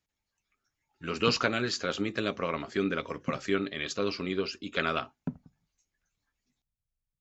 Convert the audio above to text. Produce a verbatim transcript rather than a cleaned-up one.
Los dos canales transmiten la programación de la corporación en Estados Unidos y Canadá.